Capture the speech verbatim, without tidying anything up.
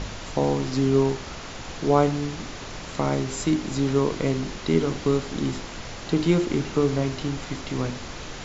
four zero one five six zero and date of birth is thirtieth April nineteen fifty-one.